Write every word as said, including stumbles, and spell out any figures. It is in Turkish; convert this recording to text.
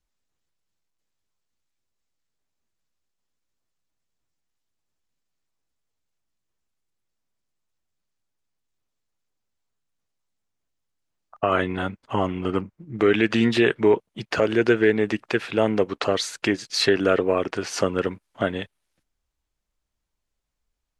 Aynen, anladım. Böyle deyince bu İtalya'da, Venedik'te falan da bu tarz gez- şeyler vardı sanırım. Hani